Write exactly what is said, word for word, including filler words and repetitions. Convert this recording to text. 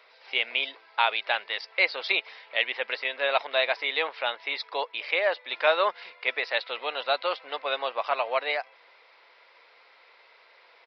cien mil habitantes. Eso sí, el vicepresidente de la Junta de Castilla y León, Francisco Igea, ha explicado que pese a estos buenos datos no podemos bajar la guardia